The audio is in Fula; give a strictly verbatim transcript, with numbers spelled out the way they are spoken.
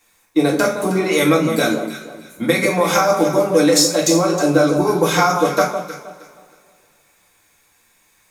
ina takkodiri e maggal mbege mo haako gonɗo lesɗatiwal angal gogo haako tak